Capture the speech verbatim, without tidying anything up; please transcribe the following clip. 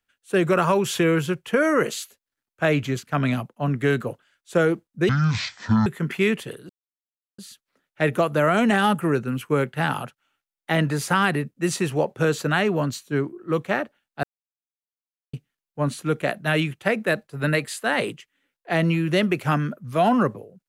So you've got a whole series of tourist pages coming up on Google. So these computers had got their own algorithms worked out and decided this is what person A wants to look at and wants to look at. Now you take that to the next stage and you then become vulnerable